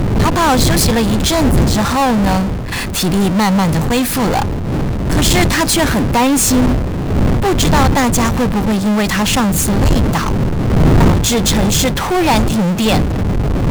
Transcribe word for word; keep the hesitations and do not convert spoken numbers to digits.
跑跑休息了一阵子之后呢，体力慢慢的恢复了。可是他却很担心，不知道大家会不会因为他上次累倒，导致城市突然停电。